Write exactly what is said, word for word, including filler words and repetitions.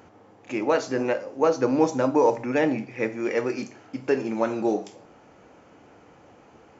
Okay, what's the what's the most number of durian have you ever eat eaten in one go?